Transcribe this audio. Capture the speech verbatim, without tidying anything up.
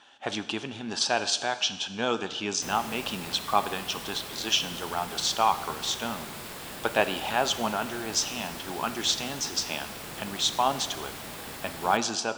Have you given him the satisfaction to know that he is not making his providential dispositions around a stock or a stone, but that he has one under his hand who understands his hand and responds to it, and rises up